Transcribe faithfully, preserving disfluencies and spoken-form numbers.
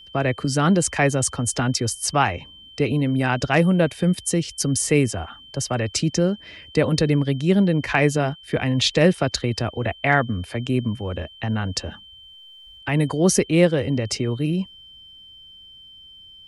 war der Cousin des Kaisers Constantius der Zweite, der ihn im Jahr dreihundertfünfzig zum Caesar, das war der Titel, der unter dem regierenden Kaiser für einen Stellvertreter oder Erben vergeben wurde, ernannte. Eine große Ehre in der Theorie,